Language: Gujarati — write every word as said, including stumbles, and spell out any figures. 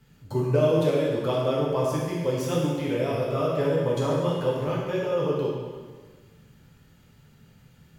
ગુંડાઓ જ્યારે દુકાનદારો પાસેથી પૈસા લૂંટી રહ્યા હતા ત્યારે બજારમાં ગભરાટ ફેલાયો હતો.